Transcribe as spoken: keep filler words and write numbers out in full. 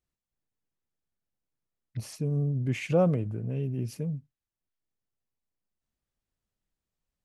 İsim Büşra mıydı? Neydi isim?